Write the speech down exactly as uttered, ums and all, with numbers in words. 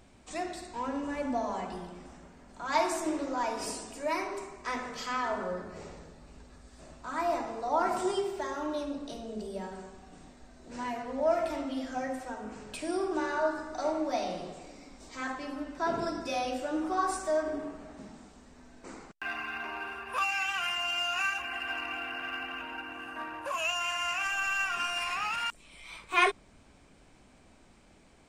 Strips on my body. I symbolize strength and power. I am largely found in India. My roar can be heard from two miles away. Happy Republic Day from Costa.